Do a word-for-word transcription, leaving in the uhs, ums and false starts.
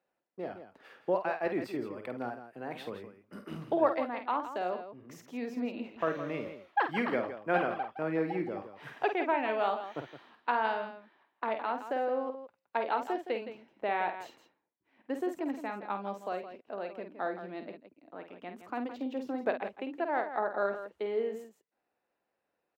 Yeah. Well, I, I do too. Like I'm not, and actually. Or and I also, excuse me. Pardon me. You go. No, no, no, no. You go. Okay, fine. I will. Um, I also, I also think that this is going to sound almost like like an argument like against climate change or something, but I think that our, our Earth is